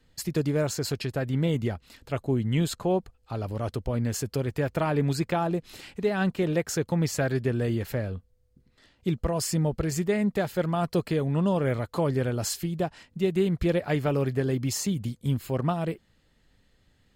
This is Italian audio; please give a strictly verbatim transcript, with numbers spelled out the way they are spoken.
gestito diverse società di media, tra cui News Corp, ha lavorato poi nel settore teatrale e musicale ed è anche l'ex commissario dell'A F L. Il prossimo presidente ha affermato che è un onore raccogliere la sfida di adempiere ai valori dell'A B C, di informare